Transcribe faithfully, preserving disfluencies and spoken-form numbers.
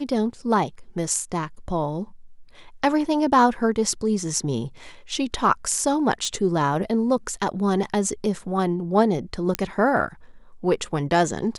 I don't like Miss Stackpole. Everything about her displeases me. She talks so much too loud and looks at one as if one wanted to look at her, which one doesn't.